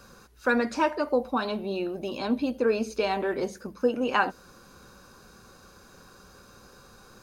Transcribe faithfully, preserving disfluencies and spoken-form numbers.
From a technical point of view, the M P three standard is completely out.